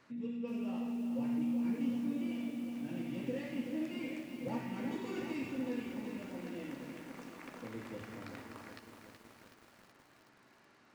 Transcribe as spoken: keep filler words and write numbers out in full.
విరుద్ధంగా వాటిని ఖండిస్తుంది, నన్ను వ్యతిరేకిస్తుంది, వాటిని అడుగులు తీస్తుందని నేను తెలియజేస్తున్నాను.